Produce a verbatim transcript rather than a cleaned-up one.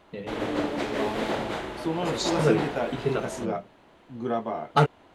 えー、その忘れてたやつがグラバー。